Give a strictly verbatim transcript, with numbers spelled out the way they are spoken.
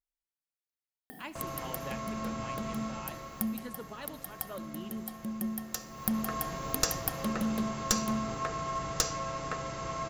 I say all of that to remind me of God, because the Bible talks about needing